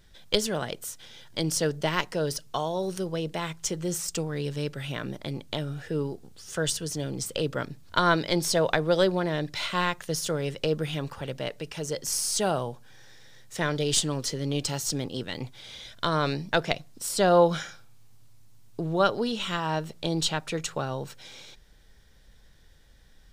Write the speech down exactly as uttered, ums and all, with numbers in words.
Israelites. And so that goes all the way back to this story of Abraham, and, and who first was known as Abram. Um, and so I really want to unpack the story of Abraham quite a bit because it's so foundational to the New Testament even. Um, okay, so what we have in chapter twelve